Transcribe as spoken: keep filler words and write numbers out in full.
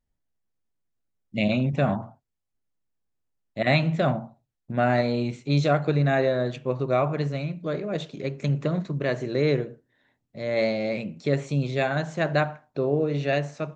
É, então. É, então. Mas, e já a culinária de Portugal, por exemplo, eu acho que é que tem tanto brasileiro é, que, assim, já se adaptou, já é só